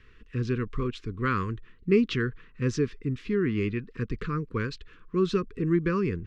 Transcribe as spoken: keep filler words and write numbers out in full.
As it approached the ground, nature, as if infuriated at the conquest, rose up in rebellion.